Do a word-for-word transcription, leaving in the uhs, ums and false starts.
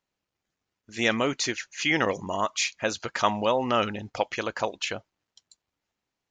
The emotive "Funeral March" has become well known in popular culture.